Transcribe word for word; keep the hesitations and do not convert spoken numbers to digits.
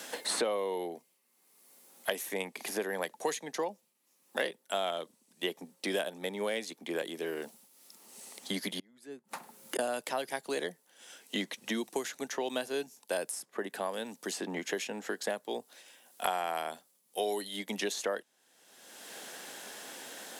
So I think considering like portion control, right? Uh, you can do that in many ways. You can do that either, you could use a uh, calorie calculator. You could do a portion control method. That's pretty common. Precision Nutrition, for example. Uh, or you can just start